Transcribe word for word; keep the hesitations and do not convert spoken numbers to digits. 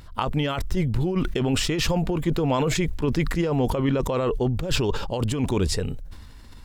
আপনি আর্থিক ভুল এবং সে সম্পর্কিত মানসিক প্রতিক্রিয়া মোকাবিলা করার অভ্যাসও অর্জন করেছেন।